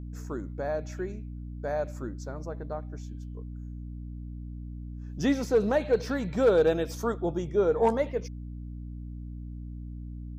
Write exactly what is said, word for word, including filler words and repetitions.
fruit. Bad tree, bad fruit. Sounds like a Doctor Seuss book. Jesus says, make a tree good and its fruit will be good. Or make a tree